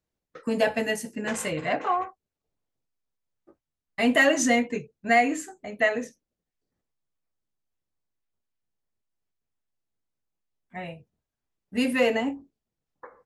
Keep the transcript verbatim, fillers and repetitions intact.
com independência financeira. É bom, é inteligente, não é isso? É inteligente. É. Viver, né?